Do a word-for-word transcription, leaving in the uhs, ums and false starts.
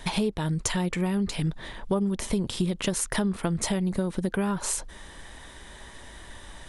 a hayband tied round him. One would think he had just come from turning over the grass.